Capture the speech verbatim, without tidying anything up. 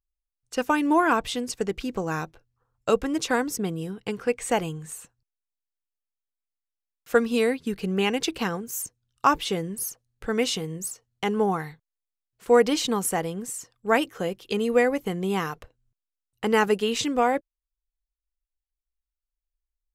To find more options for the People app, open the Charms menu and click Settings. From here, you can manage accounts, options, permissions, and more. For additional settings, right-click anywhere within the app. A navigation bar